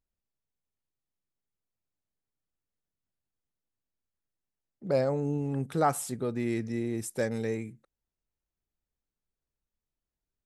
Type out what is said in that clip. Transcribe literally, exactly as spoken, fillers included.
Beh, è un classico di, di Stanley.